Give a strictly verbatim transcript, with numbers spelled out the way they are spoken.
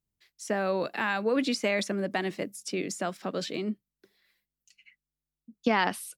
So uh, what would you say are some of the benefits to self-publishing? Yes.